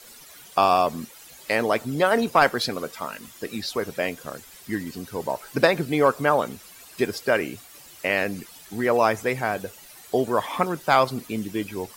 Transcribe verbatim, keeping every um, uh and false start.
Um, and like ninety-five percent of the time that you swipe a bank card, you're using COBOL. The Bank of New York Mellon did a study and realized they had over one hundred thousand individual